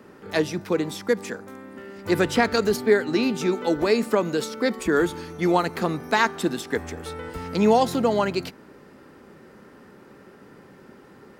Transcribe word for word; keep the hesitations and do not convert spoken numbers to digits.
as you put in Scripture. If a check of the Spirit leads you away from the Scriptures, you want to come back to the Scriptures. And you also don't want to get